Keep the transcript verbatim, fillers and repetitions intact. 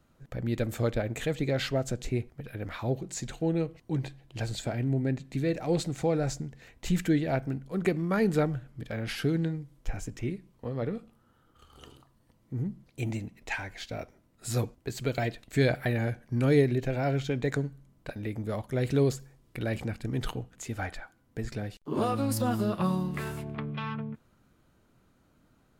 Bei mir dann für heute ein kräftiger schwarzer Tee mit einem Hauch Zitrone und lass uns für einen Moment die Welt außen vor lassen, tief durchatmen und gemeinsam mit einer schönen Tasse Tee, oh, warte, in den Tag starten. So, bist du bereit für eine neue literarische Entdeckung? Dann legen wir auch gleich los, gleich nach dem Intro. Jetzt hier weiter. Bis gleich. Morgens wache auf,